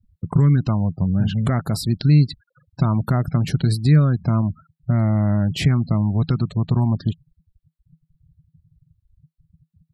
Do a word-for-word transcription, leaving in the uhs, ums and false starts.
Кроме там, вот, там, знаешь, mm-hmm. как осветлить, там, как там что-то сделать, там, э, чем там вот этот вот ром отличается.